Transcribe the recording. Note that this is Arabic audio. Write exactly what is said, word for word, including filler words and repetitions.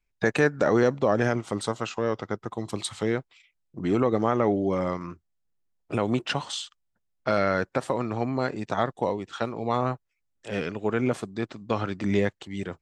تكاد أو يبدو عليها الفلسفة شوية، وتكاد تكون فلسفية. بيقولوا يا جماعة، لو لو مية شخص آه، اتفقوا إن هم يتعاركوا أو يتخانقوا مع آه، الغوريلا في ضية الظهر دي اللي هي الكبيرة،